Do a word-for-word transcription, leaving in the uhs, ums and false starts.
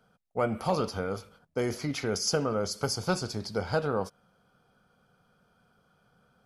When positive, they feature a similar specificity to the heterophore.